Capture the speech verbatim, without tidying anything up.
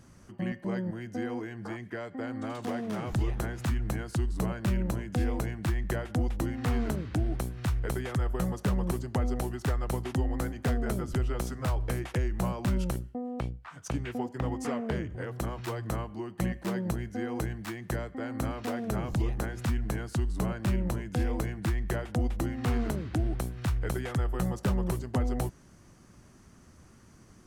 Клик лайк, мы делаем день, катаем на байк, на флот, на стиль. Мне сук звонили, мы делаем день, как будто бы миллион. Это я на эф эм эс, мы крутим пальцем у виска, но по-другому на никогда. Это свежий арсенал, эй, эй, малышка, скинь мне фотки на WhatsApp, эй. F на флаг, на блок, клик лайк, мы делаем день, катаем на байк, на флот, на стиль. Мне сук звонили, мы делаем день, как будто бы миллион. Это я на эф эм эс, мы крутим пальцем у